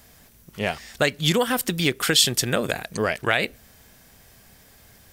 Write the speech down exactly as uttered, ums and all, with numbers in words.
Yeah. Like, you don't have to be a Christian to know that. Right. Right?